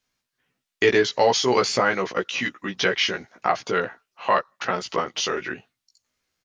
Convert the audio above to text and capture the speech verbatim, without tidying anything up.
It is also a sign of acute rejection after heart transplant surgery.